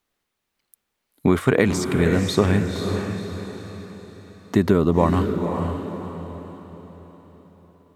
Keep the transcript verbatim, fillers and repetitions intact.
Hvorfor elsker vi dem så høyt, de døde barna?